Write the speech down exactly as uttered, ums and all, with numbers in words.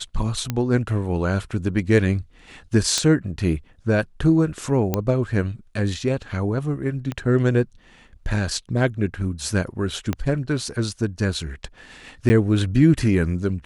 possible interval after the beginning, the certainty that to and fro about him, as yet however indeterminate, past magnitudes that were stupendous as the desert, there was beauty in them